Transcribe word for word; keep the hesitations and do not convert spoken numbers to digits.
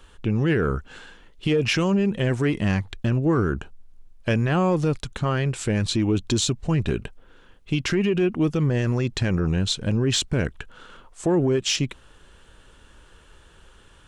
and rear, he had shown in every act and word. And now that the kind fancy was disappointed, he treated it with a manly tenderness and respect, for which he